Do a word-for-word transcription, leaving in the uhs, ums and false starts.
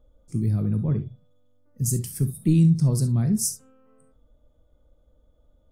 do we have in a body? Is it fifteen thousand miles?